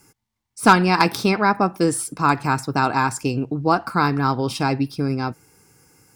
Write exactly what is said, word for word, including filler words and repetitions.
Sonia, I can't wrap up this podcast without asking, what crime novel should I be queuing up?